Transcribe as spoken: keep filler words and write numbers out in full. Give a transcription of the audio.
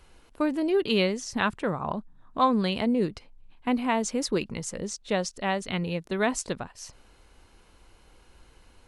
For the newt is, after all, only a newt, and has his weaknesses just as any of the rest of us.